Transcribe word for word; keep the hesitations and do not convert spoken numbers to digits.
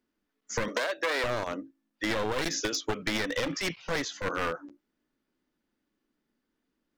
From that day on, the oasis would be an empty place for her.